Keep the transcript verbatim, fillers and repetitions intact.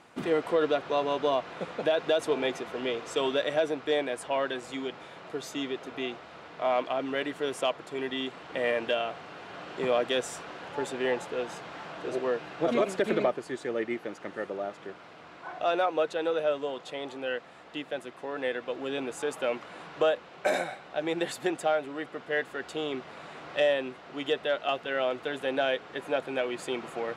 favorite quarterback, blah, blah, blah. that, that's what makes it for me. So that it hasn't been as hard as you would perceive it to be. Um, I'm ready for this opportunity, and uh, you know, I guess perseverance does does work. What, what's different about this U C L A defense compared to last year? Uh, not much. I know they had a little change in their defensive coordinator, but within the system. But I mean, there's been times where we've prepared for a team, and we get there out there on Thursday night. It's nothing that we've seen before.